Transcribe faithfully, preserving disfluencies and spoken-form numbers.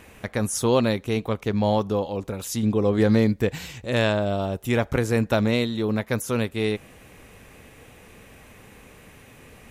una canzone che in qualche modo, oltre al singolo ovviamente, eh, ti rappresenta meglio, una canzone che